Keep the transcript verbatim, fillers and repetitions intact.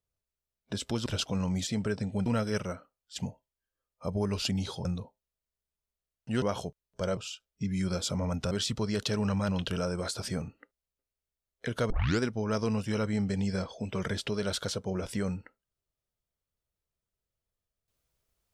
Después tras con lo mismo siempre te encuentro una guerra, abuelo sin hijo ando. Yo bajo, parados y viudas amamantadas, a ver si podía echar una mano entre la devastación. El cabecilla del poblado nos dio la bienvenida junto al resto de la escasa población.